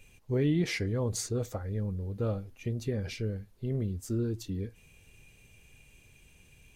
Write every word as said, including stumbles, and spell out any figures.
唯一使用此反应炉的军舰是伊米兹级。